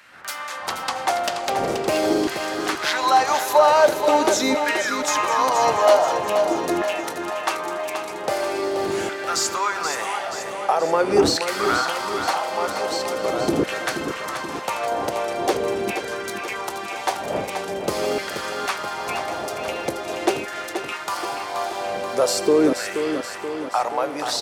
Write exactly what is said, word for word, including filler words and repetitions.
Желаю фарту тебе людского, достойный Армавирский брат. Достойный Армавирский.